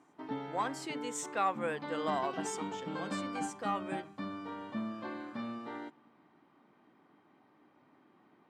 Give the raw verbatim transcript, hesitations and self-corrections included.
once you discover the law of assumption, once you discover